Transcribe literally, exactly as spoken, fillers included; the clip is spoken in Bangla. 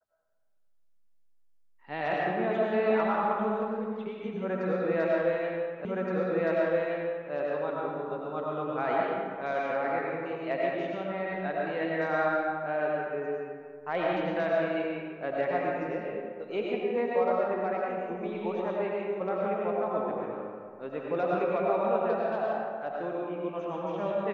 হ্যাঁ, তুমি আসলে আমার মনে হচ্ছে তুমি ঠিকই ধরেছো যে আসলে আহ, তোমার বন্ধু- তোমার হলো ভাই ড্রাগের প্রতি অ্যাডিকশনের আর কি একটা সাইড সেটা আর কি আহ, দেখা দিচ্ছে। তো এক্ষেত্রে করা যেতে পারে কি, তুমি ওর সাথে একটু খোলাখুলি কথা বলতে পারো। ওই যে খোলাখুলি কথা বলো যে আচ্ছা, আহ, তোর কি কোনো সমস্যা হচ্ছে,